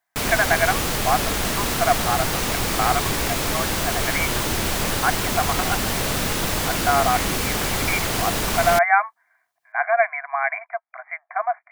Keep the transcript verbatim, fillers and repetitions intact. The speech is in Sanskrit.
ఇక్కడ నగరం స్వాతంత్రోత్తర భారతదేశ ప్రారంభ నగరేషు अन्यतमः अस्ति। अन्ताराष्ट्रीय मातृकलायां नगरनिर्माणे च प्रसिद्धमस्ति।